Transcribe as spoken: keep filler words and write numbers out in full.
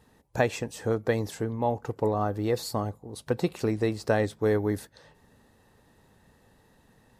patients who have been through multiple I V F cycles, particularly these days where we've